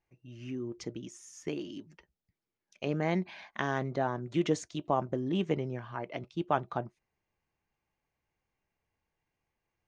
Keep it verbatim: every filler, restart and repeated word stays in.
you to be saved. Amen. And um, you just keep on believing in your heart and keep on confessing